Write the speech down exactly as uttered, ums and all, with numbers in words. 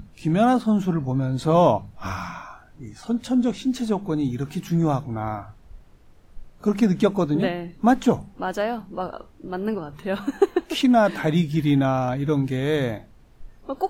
김연아 선수를 보면서 아, 이 선천적 신체 조건이 이렇게 중요하구나. 그렇게 느꼈거든요. 네. 맞죠? 맞아요. 마, 맞는 것 같아요. 키나 다리 길이나 이런 게 꼭